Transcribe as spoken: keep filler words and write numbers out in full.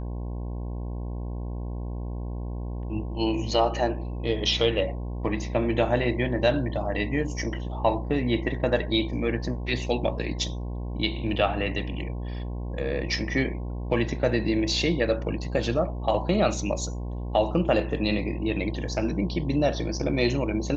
Bu zaten e, şöyle politika müdahale ediyor. Neden müdahale ediyoruz? Çünkü halkı yeteri kadar eğitim öğretim üyesi olmadığı için ye- müdahale edebiliyor. E, çünkü politika dediğimiz şey ya da politikacılar halkın yansıması. Halkın taleplerini yerine, yerine getiriyor. Sen dedin ki binlerce mesela mezun oluyor. Mesela